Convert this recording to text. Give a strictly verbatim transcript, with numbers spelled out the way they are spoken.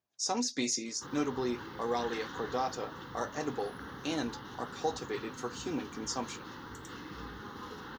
Some species, notably Aralia cordata, are edible and are cultivated for human consumption.